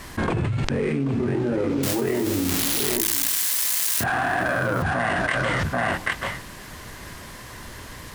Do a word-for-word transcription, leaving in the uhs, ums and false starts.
Painbringer wins. Perfect.